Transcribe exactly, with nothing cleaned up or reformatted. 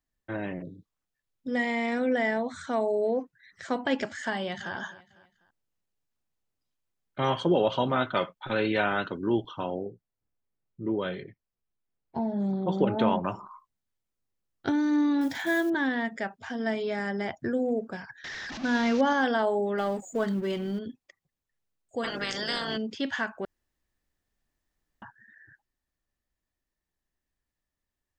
ใช่แล้วแล้วเขาเขาไปกับใครอะคะก็เขาบอกว่าเขามากับภรรยากับลูกเขาด้วยอ๋ก็ควรอจองเนาะเออถ้ามากับภรรยาและลูกอะหมายว่าเราเราควรเว้นควรเว้นเรื่องที่พักไว้